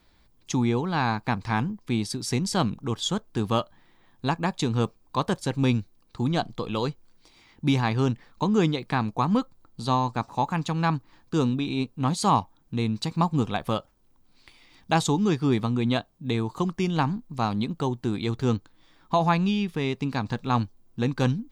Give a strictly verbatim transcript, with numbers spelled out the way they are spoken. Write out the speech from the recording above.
Chủ yếu là cảm thán vì sự xến xẩm đột xuất từ vợ. Lác đác trường hợp có tật giật mình, thú nhận tội lỗi. Bi hài hơn, có người nhạy cảm quá mức do gặp khó khăn trong năm, tưởng bị nói xỏ nên trách móc ngược lại vợ. Đa số người gửi và người nhận đều không tin lắm vào những câu từ yêu thương. Họ hoài nghi về tình cảm thật lòng, lấn cấn